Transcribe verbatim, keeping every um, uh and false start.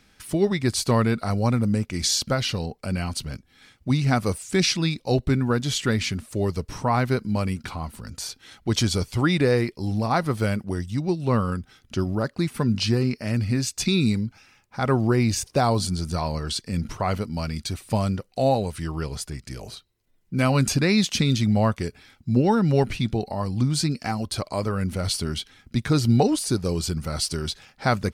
Before we get started, I wanted to make a special announcement. We have officially opened registration for the Private Money Conference, which is a three-day live event where you will learn directly from Jay and his team how to raise thousands of dollars in private money to fund all of your real estate deals. Now, in today's changing market, more and more people are losing out to other investors because most of those investors have the